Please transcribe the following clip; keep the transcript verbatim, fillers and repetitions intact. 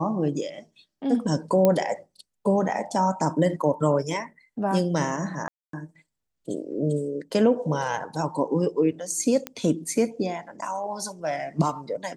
vừa dễ. Ừ. Tức là cô đã cô đã cho tập lên cột rồi nhá. Vâng. Nhưng mà hả, cái lúc mà vào cột ui ui nó siết thịt siết da, nó đau, xong về bầm chỗ này